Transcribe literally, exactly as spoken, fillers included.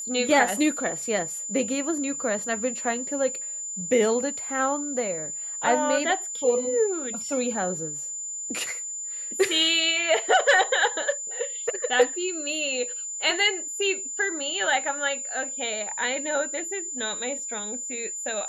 Newcrest. Yes, Newcrest, yes. They gave us Newcrest, and I've been trying to like build a town there. I've oh, made that's a total cute. Of three houses. See? That'd be me. And then, see, for me, like, I'm like, okay, I know this is not my strong suit, so